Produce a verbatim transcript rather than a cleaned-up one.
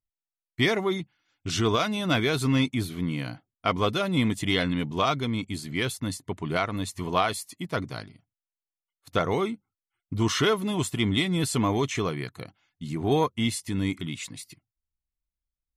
Первый — желания, навязанные извне, обладание материальными благами, известность, популярность, власть и так далее. Второй — душевное устремление самого человека, его истинной личности.